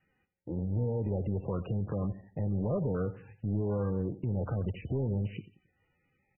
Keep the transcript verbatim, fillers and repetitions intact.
where the idea for it came from, and whether your, you know, kind of experience